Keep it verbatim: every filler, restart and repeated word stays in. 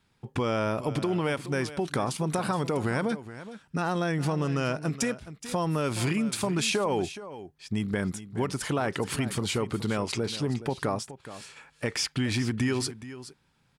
Op, uh, op het onderwerp van deze podcast, want daar gaan we het over hebben. Naar aanleiding van een, uh, een tip van uh, Vriend van de Show. Als je het niet bent, wordt het gelijk op vriendvandeshow.nl slash slimme podcast. Exclusieve deals